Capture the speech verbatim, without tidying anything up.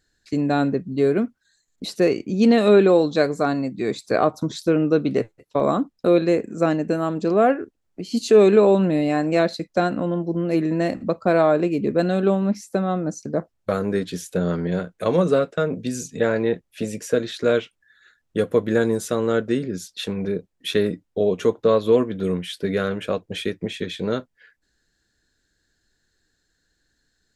Filmden de biliyorum. İşte yine öyle olacak zannediyor işte altmışlarında bile falan. Öyle zanneden amcalar hiç öyle olmuyor yani gerçekten onun bunun eline bakar hale geliyor. Ben öyle olmak istemem mesela. Ben de hiç istemem ya. Ama zaten biz yani fiziksel işler yapabilen insanlar değiliz. Şimdi şey o çok daha zor bir durum işte gelmiş altmış yetmiş yaşına